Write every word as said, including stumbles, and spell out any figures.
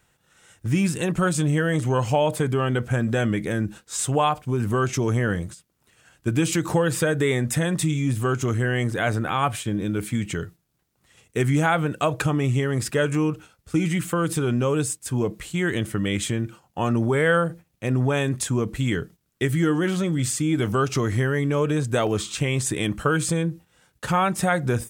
These in-person hearings were halted during the pandemic and swapped with virtual hearings. The district court said they intend to use virtual hearings as an option in the future. If you have an upcoming hearing scheduled, please refer to the notice to appear information on where and when to appear. If you originally received a virtual hearing notice that was changed to in-person, contact the